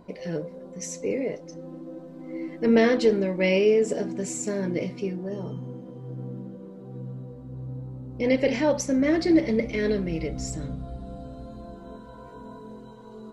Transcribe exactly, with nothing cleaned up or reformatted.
of the Spirit. Imagine the rays of the sun, if you will. And if it helps, imagine an animated sun.